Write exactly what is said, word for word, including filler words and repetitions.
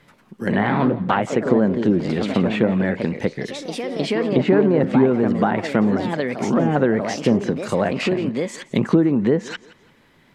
Renowned bicycle enthusiast from the show American Pickers. He showed me, he showed me, he showed me a few of his bikes from his rather extensive, rather extensive collection, including this, including this